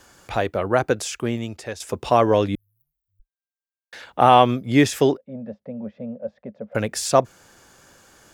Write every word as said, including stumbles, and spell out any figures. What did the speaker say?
paper, rapid screening test for pyrrole. Um, useful in distinguishing a schizophrenic sub